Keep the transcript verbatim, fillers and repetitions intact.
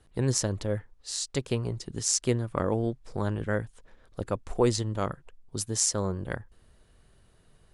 In the center, sticking into the skin of our old planet Earth like a poison dart, was the cylinder.